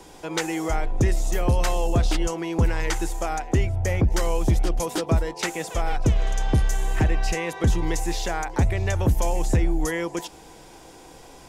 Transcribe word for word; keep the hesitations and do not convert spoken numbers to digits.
Millie rock, this yo ho, why she on me when I hit the spot? Big bank rolls, used to post about a chicken spot. Had a chance, but you missed a shot. I can never fold, say you real, but you